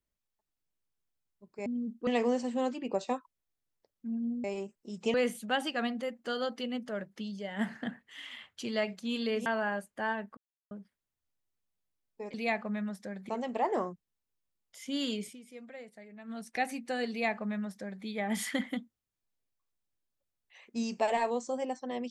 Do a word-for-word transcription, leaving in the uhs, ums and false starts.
Ok. ¿Tienen algún desayuno típico allá? Mm, Ok. ¿Y tiene Pues básicamente todo tiene tortilla, chilaquiles, hadas, tacos. El día comemos tortilla. tan temprano? Sí, sí, siempre desayunamos, casi todo el día comemos tortillas. Y para vos sos de la zona de